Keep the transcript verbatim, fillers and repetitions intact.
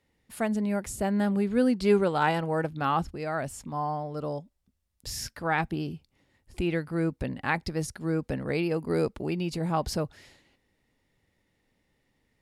friends in New York send them. We really do rely on word of mouth. We are a small, little, scrappy theater group and activist group and radio group. We need your help. So